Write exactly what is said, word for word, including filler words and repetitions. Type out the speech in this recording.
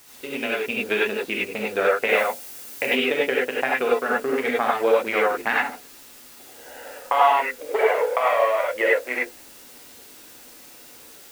you know, keen vision to see these things that are fail? And do you think there's potential for improving upon what we already have? Um, well, uh, yeah,